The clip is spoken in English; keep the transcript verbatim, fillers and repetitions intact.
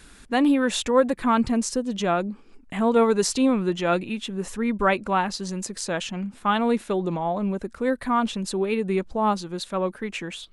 Then he restored the contents to the jug, held over the steam of the jug each of the three bright glasses in succession, finally filled them all, and with a clear conscience awaited the applause of his fellow creatures.